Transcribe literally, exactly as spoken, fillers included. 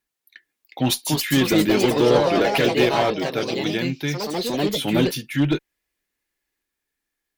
Constitué d'un des rebords de la caldeira de Tadorriente, son altitude